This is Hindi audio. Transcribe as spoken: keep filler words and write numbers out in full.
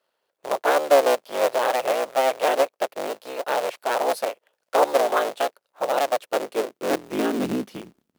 मुकाबले में किए जा रहे वैज्ञानिक तकनीकी आविष्कारों से कम रोमांचक हमारे बचपन की उपलब्धियां नहीं थी।